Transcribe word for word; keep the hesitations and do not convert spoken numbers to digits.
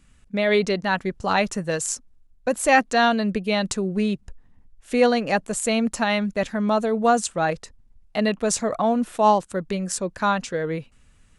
Mary did not reply to this, but sat down and began to weep, feeling at the same time that her mother was right, and it was her own fault for being so contrary.